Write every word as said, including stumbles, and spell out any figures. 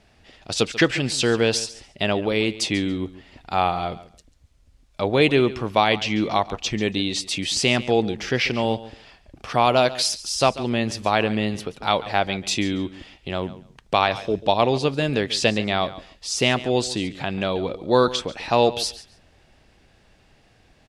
a subscription service and a way to uh, a way to provide you opportunities to sample nutritional products, supplements, vitamins without having to, you know, buy whole bottles of them. They're sending out samples so you kind of know what works, what helps.